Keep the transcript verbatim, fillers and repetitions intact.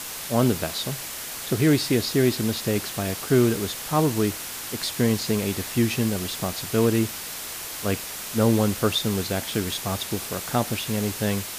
on the vessel. So here we see a series of mistakes by a crew that was probably experiencing a diffusion of responsibility, like no one person was actually responsible for accomplishing anything.